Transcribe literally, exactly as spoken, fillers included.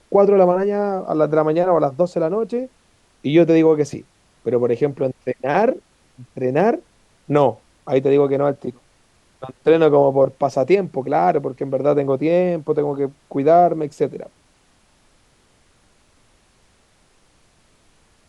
cuatro de la mañana, a las de la mañana o a las doce de la noche, y yo te digo que sí. Pero, por ejemplo, entrenar, entrenar, no. Ahí te digo que no al tiro. No entreno como por pasatiempo, claro, porque en verdad tengo tiempo, tengo que cuidarme, etcétera.